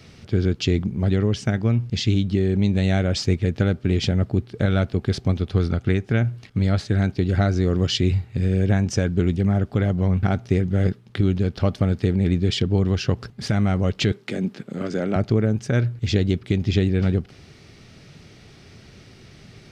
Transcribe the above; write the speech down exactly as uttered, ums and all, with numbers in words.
közösség Magyarországon, és így minden járásszékhely településen akut ellátóközpontot hoznak létre, ami azt jelenti, hogy a háziorvosi rendszerből ugye már korábban háttérbe küldött hatvanöt évnél idősebb orvosok számával csökkent az ellátórendszer, és egyébként is egyre nagyobb